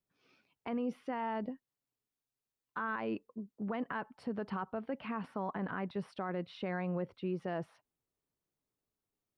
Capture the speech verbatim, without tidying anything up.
And he said, I went up to the top of the castle and I just started sharing with Jesus